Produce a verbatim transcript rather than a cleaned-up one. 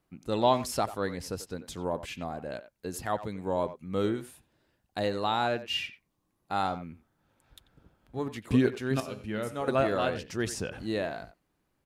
the long-suffering assistant to Rob Schneider, is helping Rob move a large, um, what would you call Bu- it? Dresser? Not a bureau. It's not a bureau. Large dresser. Yeah.